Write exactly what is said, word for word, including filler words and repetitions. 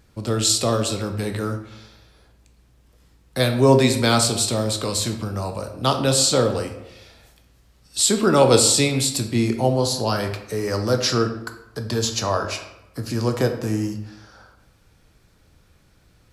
Well, there's stars that are bigger. And will these massive stars go supernova? Not necessarily. Supernova seems to be almost like an electric discharge. If you look at the